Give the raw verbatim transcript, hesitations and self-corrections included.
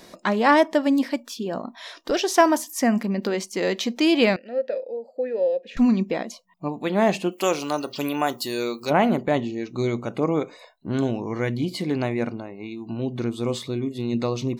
а я этого не хотела. То же самое с оценками, то есть четыре, ну это хуёво, почему не пять? Ну, понимаешь, тут тоже надо понимать грань, опять же, я же говорю, которую, ну, родители, наверное, и мудрые взрослые люди не должны